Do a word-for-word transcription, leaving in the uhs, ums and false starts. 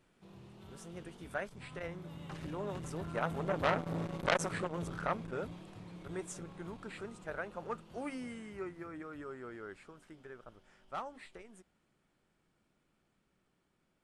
Wir müssen hier durch die weichen Stellen, Pylone und so. Ja, wunderbar. Da ist auch schon unsere Rampe. Wenn wir jetzt hier mit genug Geschwindigkeit reinkommen und... Ui, ui, ui, ui, ui, ui, schon fliegen wir die Rampe. Warum stellen Sie...